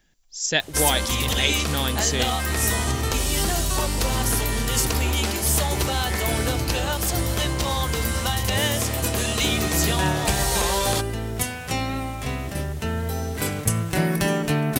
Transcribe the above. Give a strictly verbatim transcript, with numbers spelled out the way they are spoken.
Set white in eighty-nine C.